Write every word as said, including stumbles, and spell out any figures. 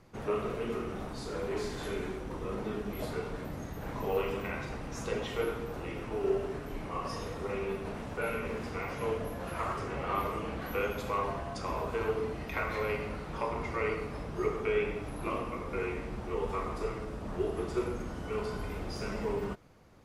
Further improvement service to London Music, calling at Stinchford, Lee Hall, Marston Green, Birmingham International, Hampton and Arden, Birdswell, Tar Hill, Canley, Coventry, Rugby, Long Rugby, Northampton, Wolverton, Milton Keynes Central.